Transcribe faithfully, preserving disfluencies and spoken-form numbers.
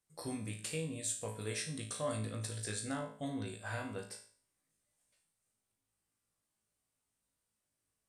Kumbikani's population declined until it is now only a hamlet.